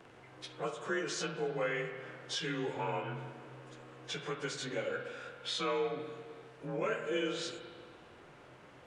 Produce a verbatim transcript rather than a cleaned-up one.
let's create a simple way to um, to put this together. So what is